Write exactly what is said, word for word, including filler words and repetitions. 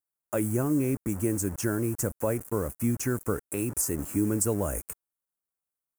A young ape begins a journey to fight for a future for apes and humans alike.